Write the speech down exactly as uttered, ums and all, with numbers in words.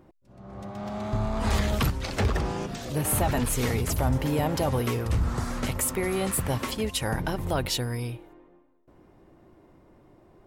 The seven Series from B M W. Experience the future of luxury.